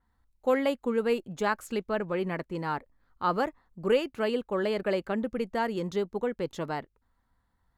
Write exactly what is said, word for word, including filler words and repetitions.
கொள்ளைக் குழுவை jack slipper வழிநடத்தினார், அவர் great ரயில் கொள்ளையர்களைக் கண்டுபிடித்தார் என்று புகழ் பெற்றவர்.